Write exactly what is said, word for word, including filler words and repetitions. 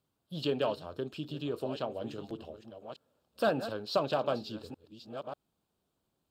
意见调查跟 P T T 的风向完全不同，赞成上下半季的。